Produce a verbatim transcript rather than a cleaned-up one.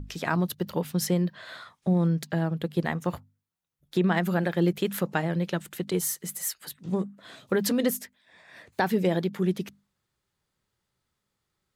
wirklich armutsbetroffen sind. Und äh, da gehen einfach, gehen wir einfach an der Realität vorbei. Und ich glaube, für das ist das, was, oder zumindest dafür wäre die Politik